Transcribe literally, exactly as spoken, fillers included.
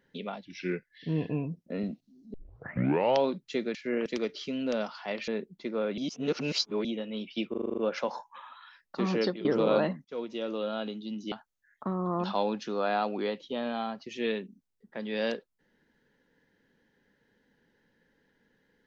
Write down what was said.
你吧，就是嗯嗯嗯，主要这个是这个听的还是这个一有意的那一批歌手，就是比如说周杰伦啊、林俊杰、哦、陶喆呀、五月天啊，就是感觉